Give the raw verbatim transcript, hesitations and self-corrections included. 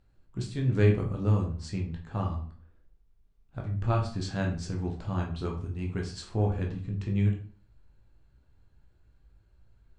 Christian Weber alone seemed calm. Having passed his hand several times over the negress's forehead, he continued,